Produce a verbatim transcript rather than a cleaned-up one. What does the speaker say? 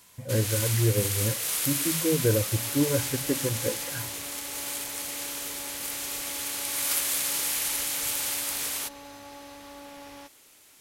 Esagirone tipico della pittura settecentesca.